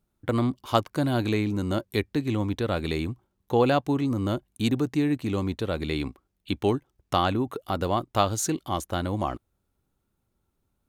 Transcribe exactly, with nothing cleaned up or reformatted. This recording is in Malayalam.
പട്ടണം ഹത്കനാഗലേയിൽ നിന്ന് എട്ട് കിലോമീറ്റർ അകലെയും കോലാപ്പൂരിൽ നിന്ന് ഇരുപത്തിയേഴ് കിലോമീറ്റർ അകലെയും ഇപ്പോൾ താലൂക്ക് അഥവാ തഹസിൽ ആസ്ഥാനവുമാണ്.